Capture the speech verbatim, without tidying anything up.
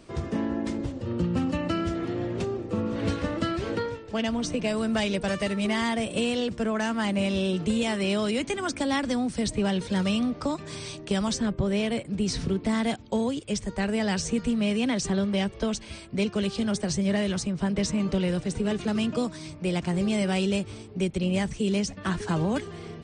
Buena música y buen baile para terminar el programa en el día de hoy. Hoy tenemos que hablar de un festival flamenco que vamos a poder disfrutar hoy, esta tarde a las siete y media en el Salón de Actos del Colegio Nuestra Señora de los Infantes en Toledo. Festival flamenco de la Academia de Baile de Trinidad Giles a favor